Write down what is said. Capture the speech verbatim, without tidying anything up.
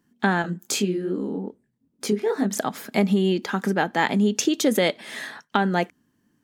um, to to heal himself. And he talks about that, and he teaches it on like